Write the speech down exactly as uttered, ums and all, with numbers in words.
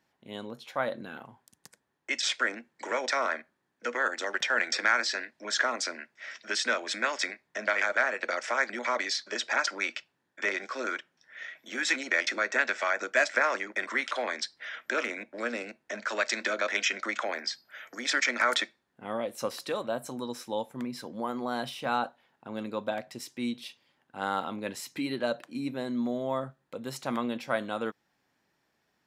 And let's try it now. It's spring, grow time. The birds are returning to Madison, Wisconsin. The snow is melting, and I have added about five new hobbies this past week. They include using eBay to identify the best value in Greek coins, bidding, winning, and collecting dug-up ancient Greek coins, researching how to... Alright, so still that's a little slow for me, so one last shot. I'm going to go back to speech. Uh, I'm going to speed it up even more, but this time I'm going to try another